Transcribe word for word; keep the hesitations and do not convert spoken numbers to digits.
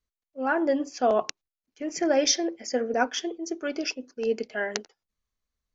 London saw cancellation as a reduction in the British nuclear deterrent.